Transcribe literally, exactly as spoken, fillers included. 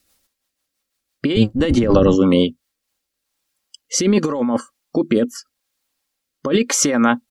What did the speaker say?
Пей, да дело разумей. Семигромов, купец. Поликсена,